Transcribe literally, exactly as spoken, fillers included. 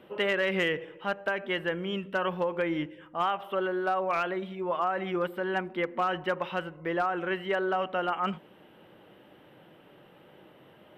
रहे हत्ता कि ज़मीन तर हो गई। आप सल्लल्लाहु अलैहि व आलिहि वसल्लम के पास जब हज़रत बिलाल रज़ी अल्लाह तआला अन्हु